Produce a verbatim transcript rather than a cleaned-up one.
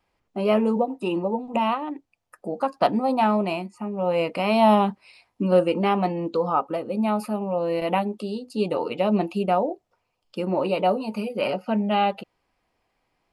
là giao lưu bóng chuyền và bóng đá của các tỉnh với nhau nè, xong rồi cái à, người Việt Nam mình tụ họp lại với nhau, xong rồi đăng ký chia đội đó mình thi đấu, kiểu mỗi giải đấu như thế sẽ phân ra